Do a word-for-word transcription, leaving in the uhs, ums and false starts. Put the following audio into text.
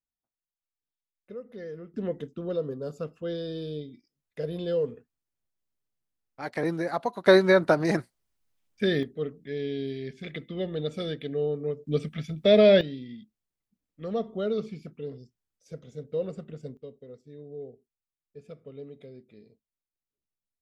Creo que el último que tuvo la amenaza fue Karim León. Ah, Karim de, ¿a poco Karim Dean también? Sí, porque es el que tuvo amenaza de que no, no, no se presentara y no me acuerdo si se, pre- se presentó o no se presentó, pero sí hubo esa polémica de que